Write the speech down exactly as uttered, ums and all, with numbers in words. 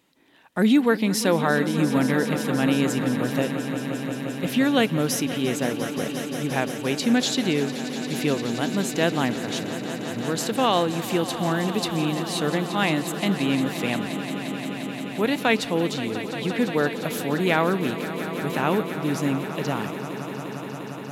Are you working so hard you wonder if the money is even worth it? If you're like most C P As I work with, you have way too much to do, you feel relentless deadline pressure, and worst of all, you feel torn between serving clients and being with family. What if I told you you could work a forty-hour week without losing a dime?